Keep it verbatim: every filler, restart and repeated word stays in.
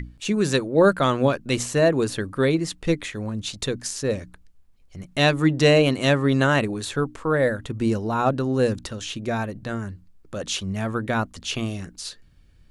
She was at work on what they said was her greatest picture when she took sick. And every day and every night it was her prayer to be allowed to live till she got it done. But she never got the chance.